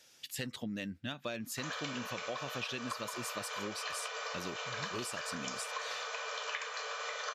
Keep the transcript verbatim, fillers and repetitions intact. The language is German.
Zentrum nennen, ne? Weil ein Zentrum im Verbraucherverständnis was ist, was groß ist. Also größer zumindest.